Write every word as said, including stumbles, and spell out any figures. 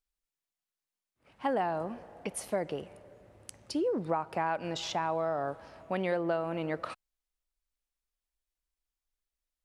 Hello, it's Fergie. Do you rock out in the shower or when you're alone in your car?